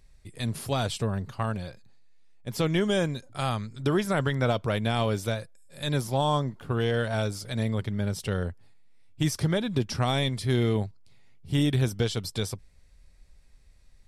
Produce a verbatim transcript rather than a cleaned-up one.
enfleshed or incarnate. And so Newman, um, the reason I bring that up right now is that in his long career as an Anglican minister, he's committed to trying to heed his bishop's discipline